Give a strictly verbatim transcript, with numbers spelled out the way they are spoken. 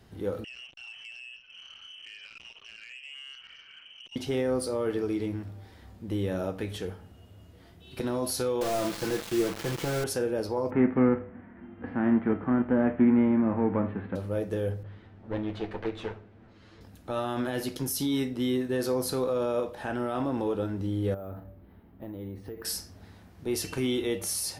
your details or deleting the uh, picture. You can also um, send it to your printer, set it as wallpaper, assign it to a contact, rename, a whole bunch of stuff right there when you take a picture. Um, as you can see, the there's also a panorama mode on the uh, N eighty-six. Basically, it's